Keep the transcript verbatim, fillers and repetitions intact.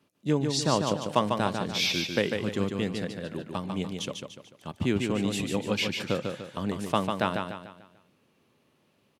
用酵种放大成十倍，它就会变成你的鲁邦面种啊。譬如说，你取用二十克，然后你放大